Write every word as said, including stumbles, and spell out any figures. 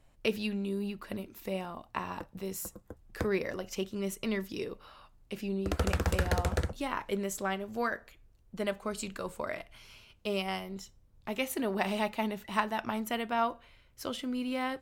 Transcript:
if you knew you couldn't fail at this career, like taking this interview, if you knew you couldn't fail, yeah, in this line of work, then of course you'd go for it. And I guess in a way I kind of had that mindset about social media